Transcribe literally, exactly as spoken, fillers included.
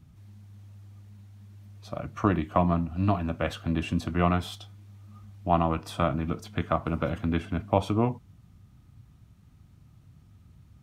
So pretty common, not in the best condition to be honest. One I would certainly look to pick up in a better condition if possible.